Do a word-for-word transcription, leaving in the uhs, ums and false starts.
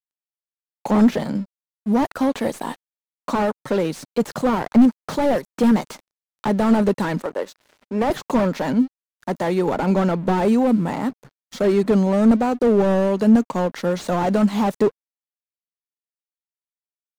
Guangzhen. What culture is that? Car, please. It's Claire. I mean, Claire, damn it. I don't have the time for this. Next Guangzhen, I tell you what, I'm gonna buy you a map so you can learn about the world and the culture so I don't have to